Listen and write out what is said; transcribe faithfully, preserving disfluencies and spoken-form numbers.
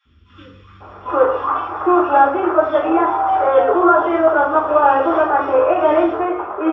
Sus las cinco seguía el uno a cero tras una jugada de contraataque egarense y